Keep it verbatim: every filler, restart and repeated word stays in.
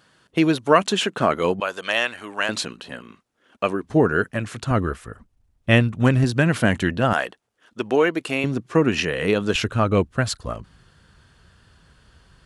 He was brought to Chicago by the man who ransomed him, a reporter and photographer. And when his benefactor died, the boy became the protege of the Chicago Press Club.